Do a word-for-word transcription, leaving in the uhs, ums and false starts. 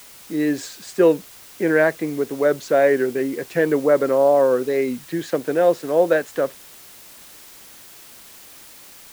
is still interacting with the website, or they attend a webinar, or they do something else, and all that stuff